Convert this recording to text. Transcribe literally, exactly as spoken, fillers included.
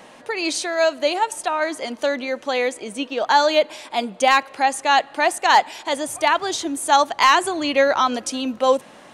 Pretty sure of. They have stars in third-year players Ezekiel Elliott and Dak Prescott. Prescott has established himself as a leader on the team, both